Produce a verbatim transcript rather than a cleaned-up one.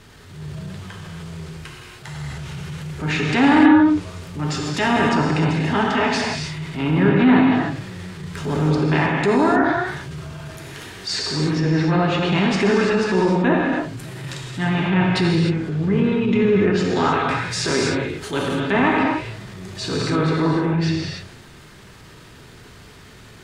Push it down. Once it's down, it's up against the contacts, and you're in. Close the back door. Squeeze it as well as you can. It's going to resist a little bit. Now you have to redo this lock. So you flip in the back, so it goes over these